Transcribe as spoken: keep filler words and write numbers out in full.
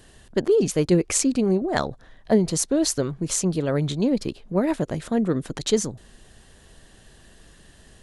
But these they do exceedingly well, and intersperse them with singular ingenuity wherever they find room for the chisel.